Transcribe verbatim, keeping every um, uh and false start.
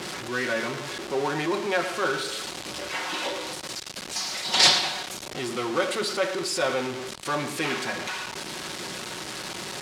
Great item. What we're going to be looking at first is the Retrospective seven from Think Tank.